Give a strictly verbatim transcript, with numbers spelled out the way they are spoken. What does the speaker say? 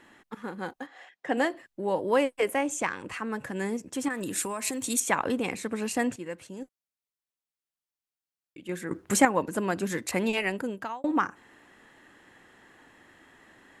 可能我我也在想，他们可能就像你说，身体小一点，是不是身体的平就是不像我们这么就是成年人更高嘛？